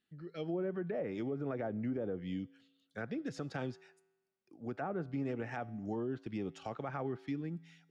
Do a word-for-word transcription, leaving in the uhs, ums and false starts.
of whatever day. It wasn't like I knew that of you. And I think that sometimes without us being able to have words to be able to talk about how we're feeling,